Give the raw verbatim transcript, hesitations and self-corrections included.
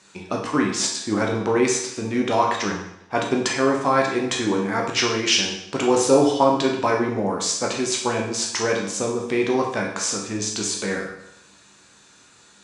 A priest who had embraced the new doctrine had been terrified into an abjuration, but was so haunted by remorse that his friends dreaded some fatal effects of his despair.